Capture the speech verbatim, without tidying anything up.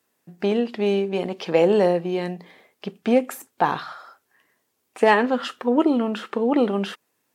Bild wie, wie eine Quelle, wie ein Gebirgsbach, der einfach sprudelt und sprudelt und sprudelt.